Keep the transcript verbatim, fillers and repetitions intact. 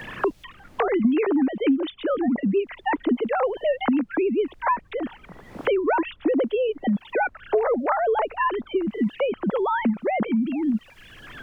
Near them as English children could be expected to go without any previous practice. They rushed through the gates and struck four warlike attitudes in face of the line of Red Indians.